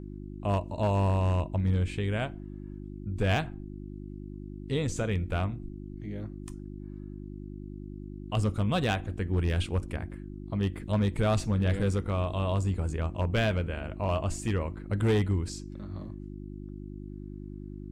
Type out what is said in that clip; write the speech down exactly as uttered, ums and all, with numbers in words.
a, a, a minőségre, de én szerintem igen. azok a nagy árkategóriás vodkák, amik, amikre azt mondják, igen. hogy azok a, a, az igazi, a Belvedere, a, a Ciroc, a Grey Goose. Aha.